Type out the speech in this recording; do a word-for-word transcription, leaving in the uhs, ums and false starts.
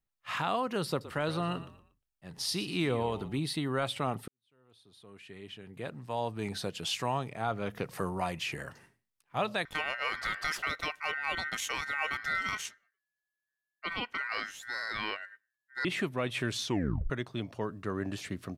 How does the president and C E O of the B C Restaurant Food Service Association get involved being such a strong advocate for rideshare? How did that come? The issue of rideshare is so critically important to our industry from